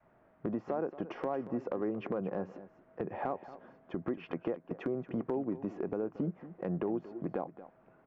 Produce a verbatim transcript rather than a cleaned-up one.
We decided to try this arrangement as it helps to bridge the gap between people with disability and those without.